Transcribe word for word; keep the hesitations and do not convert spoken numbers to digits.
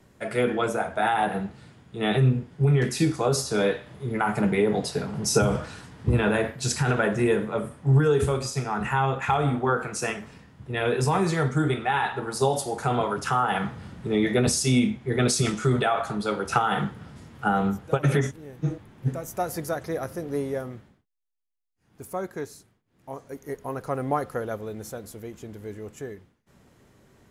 that good? Was that bad? And, you know, and when you're too close to it, you're not going to be able to. And so, you know, that just kind of idea of, of really focusing on how, how you work and saying, you know, as long as you're improving that, the results will come over time. You know, you're going to see, you're going to see improved outcomes over time. Um, but if you're, yeah, that's, that's exactly it. I think the, um, the focus on, on a kind of micro level in the sense of each individual tune